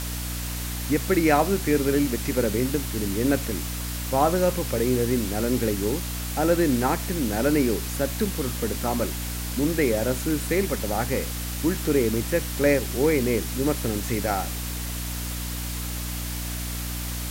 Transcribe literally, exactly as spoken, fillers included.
எப்படியாவது தேர்தலில் வெற்றி பெற வேண்டும் எனும் எண்ணத்தில் பாதுகாப்பு படையினரின் நலன்களையோ அல்லது நாட்டின் நலனையோ சற்றும் பொருட்படுத்தாமல் முந்தைய அரசு செயல்பட்டதாக உள்துறை அமைச்சர் கிளேர் ஓ'நெயில் விமர்சனம் செய்தார்.